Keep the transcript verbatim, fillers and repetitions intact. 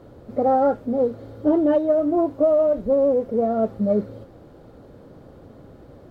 Красный, а на ему кожух красный.